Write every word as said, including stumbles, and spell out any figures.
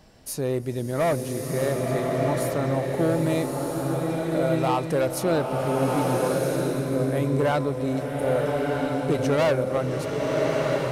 epidemiologiche che dimostrano come eh, l'alterazione del profilo lipidico è in grado di eh, peggiorare la prognosi.